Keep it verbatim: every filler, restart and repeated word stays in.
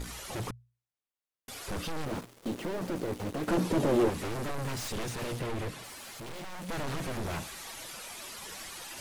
時には異教徒と戦ったという伝言が記されている。メーランパラハザンは